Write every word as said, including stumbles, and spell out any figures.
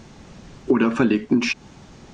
Oder verlegten